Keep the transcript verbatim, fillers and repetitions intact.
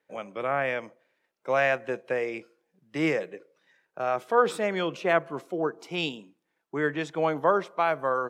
one, but I am glad that they did. Uh, First Samuel chapter fourteen. We are just going verse by verse.